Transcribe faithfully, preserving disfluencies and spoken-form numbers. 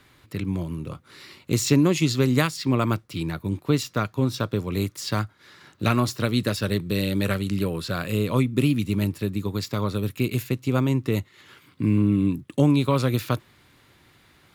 del mondo. E se noi ci svegliassimo la mattina con questa consapevolezza, la nostra vita sarebbe meravigliosa. E ho i brividi mentre dico questa cosa, perché effettivamente mh, ogni cosa che fa